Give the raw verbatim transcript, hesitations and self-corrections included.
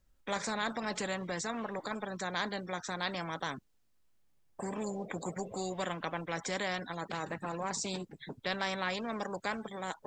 Pelaksanaan pengajaran bahasa memerlukan perencanaan dan pelaksanaan yang matang. Guru, buku-buku, perlengkapan pelajaran, alat-alat evaluasi, dan lain-lain memerlukan